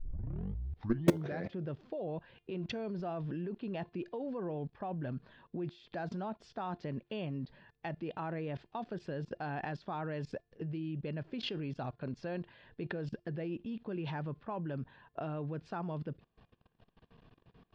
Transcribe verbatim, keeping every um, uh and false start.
bringing that to the fore in terms of looking at the overall problem, which does not start and end at the R A F offices uh, as far as the beneficiaries are concerned, because they equally have a problem uh, with some of the